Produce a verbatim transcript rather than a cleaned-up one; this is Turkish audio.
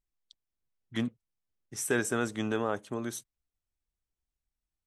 Gün, ister istemez gündeme hakim oluyorsun.